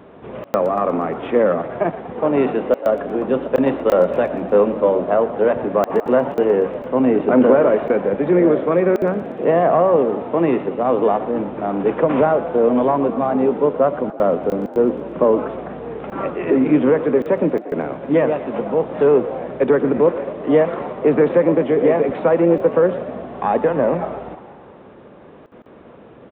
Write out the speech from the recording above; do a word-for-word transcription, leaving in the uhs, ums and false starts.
fell out of my chair. Funny you should say that, because we just finished the second film called Help, directed by Dick Lester here. Funny you should I'm say glad that. I said that. Did you think it was funny those times? Yeah, oh, funny you should say. I was laughing. And it comes out soon, along with my new book. That comes out soon, too, folks. You directed their second picture now? Yes. I directed the book, too. I directed the book? Yes. Is their second picture yes. as exciting as the first? I don't know.